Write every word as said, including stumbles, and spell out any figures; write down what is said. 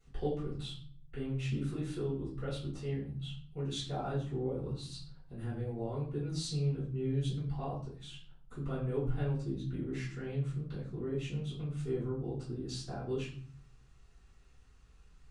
pulpits being chiefly filled with Presbyterians or disguised Royalists, and having long been the scene of news and politics, could by no penalties be restrained from declarations unfavorable to the established